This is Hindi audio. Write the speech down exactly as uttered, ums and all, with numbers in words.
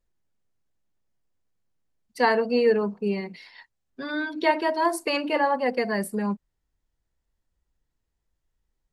चारों की यूरोप की है। हम्म, क्या क्या था स्पेन के अलावा, क्या क्या था इसमें?